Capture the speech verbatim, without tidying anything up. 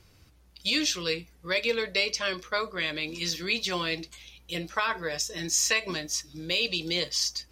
Usually, regular daytime programming is rejoined in progress and segments may be missed.